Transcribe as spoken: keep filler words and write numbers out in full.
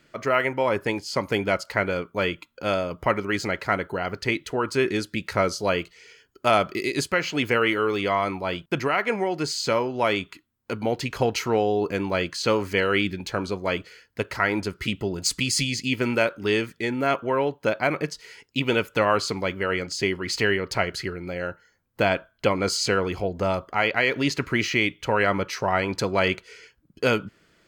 Dragon Ball. I think something that's kind of like uh, part of the reason I kind of gravitate towards it is because like, uh, especially very early on, like the Dragon World is so like multicultural and like so varied in terms of like the kinds of people and species even that live in that world that I don't, it's even if there are some like very unsavory stereotypes here and there that don't necessarily hold up. I, I at least appreciate Toriyama trying to like uh,